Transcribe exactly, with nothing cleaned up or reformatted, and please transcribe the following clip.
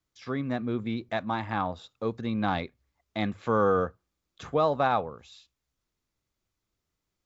stream that movie at my house opening night, and for twelve hours,